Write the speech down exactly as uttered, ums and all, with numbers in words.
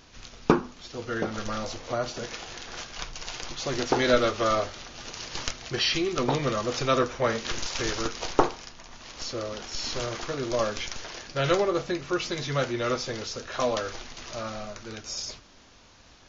Still buried under miles of plastic. Looks like it's made out of uh, machined aluminum. That's another point in its favor. So it's uh, fairly large. Now I know one of the thing, first things you might be noticing is the color. Uh, that it's